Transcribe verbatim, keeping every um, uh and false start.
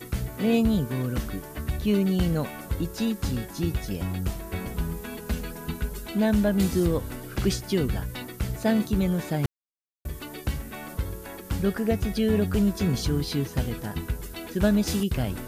ゼロにーごーろく きゅうにー のいちいちいちいち へ。難波水夫副市長がさんきめの裁判。ろくがつじゅうろくにちに召集された燕市議会